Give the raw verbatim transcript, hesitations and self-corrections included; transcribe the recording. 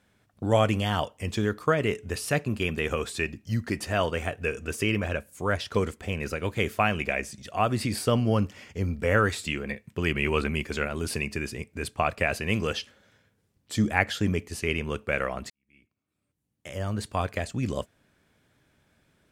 rotting out. And to their credit, the second game they hosted, you could tell they had the, the stadium had a fresh coat of paint. It's like, okay, finally, guys, obviously someone embarrassed you. And it, believe me, it wasn't me because they're not listening to this, this podcast in English, to actually make the stadium look better on T V. And on this podcast, we love